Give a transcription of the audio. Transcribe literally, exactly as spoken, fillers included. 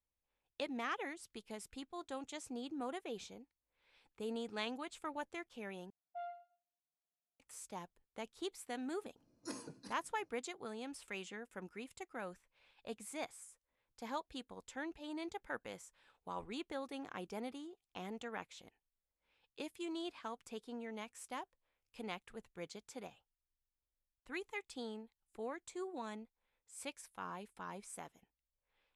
It matters because people don't just need motivation. They need language for what they're carrying. Next step that keeps them moving. That's why Bridget Williams Fraser from Grief to Growth exists to help people turn pain into purpose while rebuilding identity and direction. If you need help taking your next step, connect with Bridget today. three one three, four two one, six five five seven.